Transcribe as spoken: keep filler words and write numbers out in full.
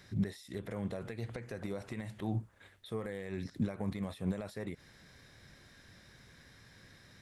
de, de preguntarte qué expectativas tienes tú sobre el, la continuación de la serie.